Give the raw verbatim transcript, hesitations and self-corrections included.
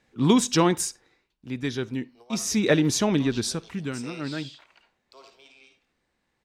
Loose Joints, il est déjà venu ici à l'émission, mais il y a de ça plus d'un an, un an et